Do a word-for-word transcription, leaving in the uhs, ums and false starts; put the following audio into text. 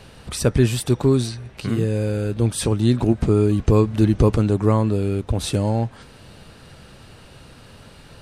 qui s'appelait Juste Cause, qui mmh. euh, donc sur Lille, groupe euh, hip-hop, de l'hip-hop underground euh, conscient.